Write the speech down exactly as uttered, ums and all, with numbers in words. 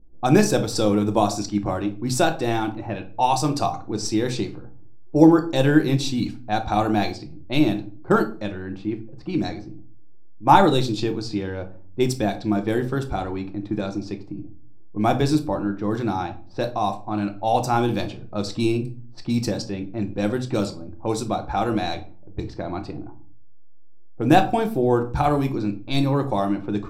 On this episode of the Boston Ski Party, we sat down and had an awesome talk with Sierra Schaefer, former editor-in-chief at Powder Magazine and current editor-in-chief at Ski Magazine. My relationship with Sierra dates back to my very first Powder Week in two thousand sixteen, when my business partner George and I set off on an all-time adventure of skiing, ski testing, and beverage guzzling hosted by Powder Mag at Big Sky, Montana. From that point forward, Powder Week was an annual requirement for the crew